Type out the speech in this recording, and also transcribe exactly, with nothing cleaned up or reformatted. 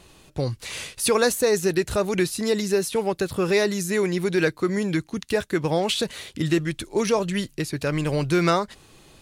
Sur l'A seize, des travaux de signalisation vont être réalisés au niveau de la commune de Coudekerque-Branche. Ils débutent aujourd'hui et se termineront demain.